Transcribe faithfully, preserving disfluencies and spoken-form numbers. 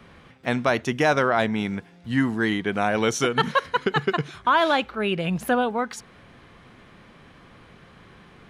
And by together, I mean you read and I listen. I like reading, so it works.